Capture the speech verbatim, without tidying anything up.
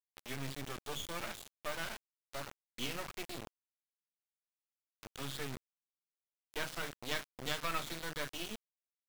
yo necesito dos horas para estar bien objetivo. Entonces, ya, ya, ya conociéndote a ti,